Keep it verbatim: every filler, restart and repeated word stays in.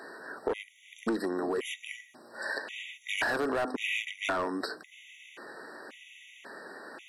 or leaving the way. I haven't wrapped around